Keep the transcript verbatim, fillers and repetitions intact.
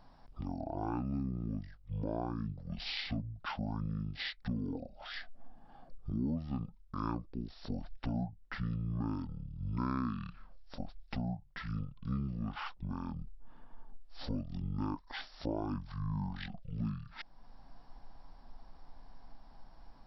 Your island was mined with subterranean stores, more than ample for thirteen men, nay, for thirteen Englishmen, for the next five years at least.